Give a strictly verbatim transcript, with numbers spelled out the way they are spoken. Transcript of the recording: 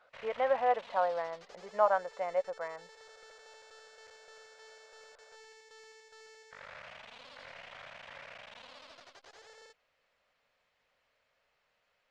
He had never heard of Talleyrand and did not understand epigrams.